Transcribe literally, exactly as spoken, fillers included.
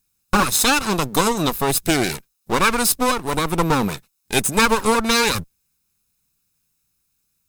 I'm a shot on the goal in the first period. Whatever the sport, whatever the moment. It's never ordinary.